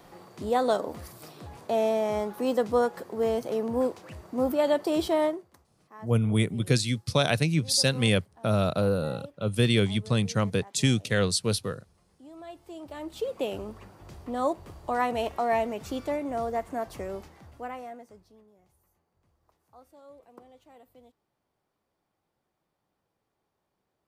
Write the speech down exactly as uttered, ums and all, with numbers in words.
Yellow, and read the book with a mo- movie adaptation. When we, because you play, I think you sent me a, uh, a a video of you playing trumpet to Careless Whisper. You might think I'm cheating. Nope. Or I'm a, or I'm a cheater. No, that's not true. What I am is a genius. Also, I'm gonna try to finish.